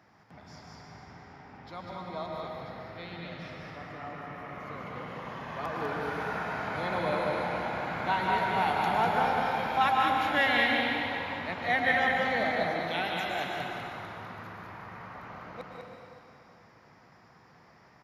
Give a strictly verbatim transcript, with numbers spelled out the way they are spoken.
Jump on the outfit. Famous. Ran away. Got hit by a fucking train and ended up here as a giant statue.